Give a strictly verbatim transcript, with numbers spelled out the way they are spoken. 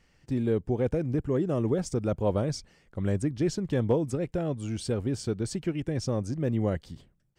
Il pourrait être déployé dans l'ouest de la province, comme l'indique Jason Campbell, directeur du service de sécurité incendie de Maniwaki.